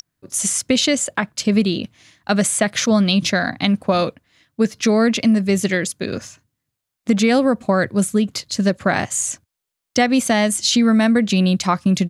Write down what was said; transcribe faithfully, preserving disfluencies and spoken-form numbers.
suspicious activity of a sexual nature, end quote, with George in the visitor's booth. The jail report was leaked to the press. Debbie says she remembered Jeannie talking to